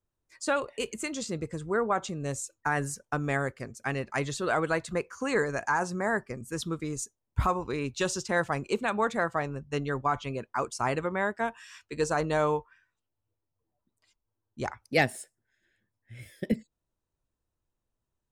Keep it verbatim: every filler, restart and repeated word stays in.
So it's interesting because we're watching this as Americans, and it, I just I would like to make clear that as Americans, this movie is probably just as terrifying, if not more terrifying, than, than you're watching it outside of America. Because I know, yeah, yes,